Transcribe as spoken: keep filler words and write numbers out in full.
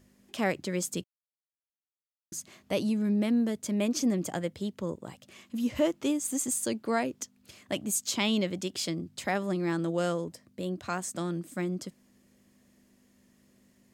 characteristics that you remember to mention them to other people. Like, have you heard this? This is so great. Like this chain of addiction traveling around the world, being passed on friend to